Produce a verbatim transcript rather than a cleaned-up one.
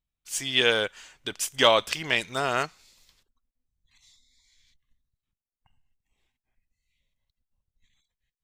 Si, euh, de petites gâteries maintenant, hein?